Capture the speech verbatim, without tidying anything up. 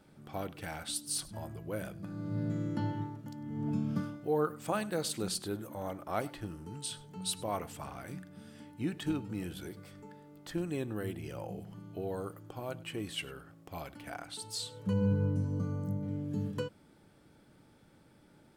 podcasts on the web. Or find us listed on iTunes, Spotify, YouTube Music, TuneIn Radio, or Podchaser Podcasts.